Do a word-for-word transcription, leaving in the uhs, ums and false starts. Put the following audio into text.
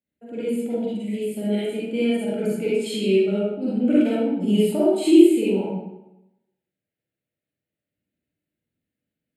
Por esse ponto de vista, né, sem ter essa perspectiva. Uhum, porque é um risco altíssimo.